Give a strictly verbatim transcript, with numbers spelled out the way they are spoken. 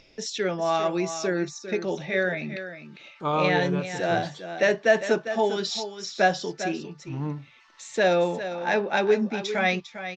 sister-in-law, we served pickled herring. Oh, and yeah, that's, uh, that, that's, that, a, that's Polish a Polish specialty. specialty. Mm-hmm. So, so I, I wouldn't I, be I trying, trying